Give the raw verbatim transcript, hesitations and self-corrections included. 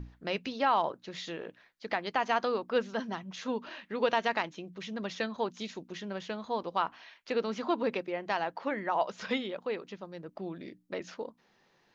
没必要，就是就感觉大家都有各自的难处。如果大家感情不是那么深厚，基础不是那么深厚的话，这个东西会不会给别人带来困扰？所以也会有这方面的顾虑。没错。